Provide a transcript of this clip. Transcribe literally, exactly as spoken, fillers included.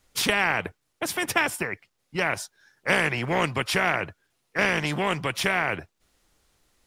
Chad. That's fantastic. Yes. Anyone but Chad. Anyone but Chad.